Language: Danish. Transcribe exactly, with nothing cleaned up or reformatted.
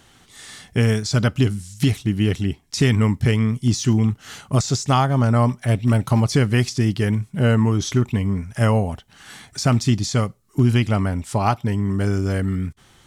Så der bliver virkelig, virkelig tjent nogle penge i Zoom. Og så snakker man om, at man kommer til at vækste igen mod slutningen af året. Samtidig så udvikler man forretningen med,